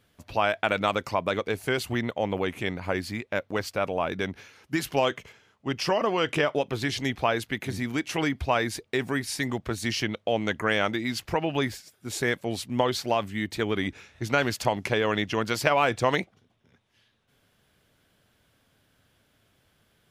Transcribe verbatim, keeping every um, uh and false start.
play at another club. They got their first win on the weekend, Hazy, at West Adelaide. And this bloke, we're trying to work out what position he plays because he literally plays every single position on the ground. He's probably the SANFL's most loved utility. His name is Tom Keogh and he joins us. How are you, Tommy?